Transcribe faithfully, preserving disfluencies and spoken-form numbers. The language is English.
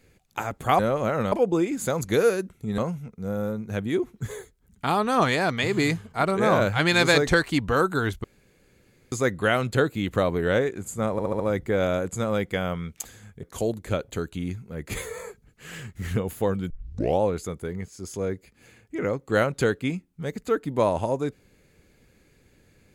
I probably, no, I don't know. Probably sounds good. You know, uh, have you? I don't know. Yeah, maybe. I don't know. Yeah, I mean, I've had like, turkey burgers, but it's like ground turkey, probably, right? It's not like uh, it's not like um, cold cut turkey, like you know, formed a wall or something. It's just like, you know, ground turkey. Make a turkey ball. Holiday.